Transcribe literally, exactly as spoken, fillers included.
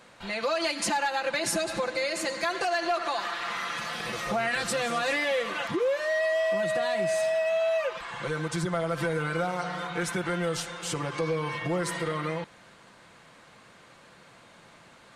Me voy a hinchar a dar besos porque es el canto del loco. Buenas noches, Madrid. ¿Cómo estáis? Oye, muchísimas gracias, de verdad. Este premio es sobre todo vuestro, ¿no?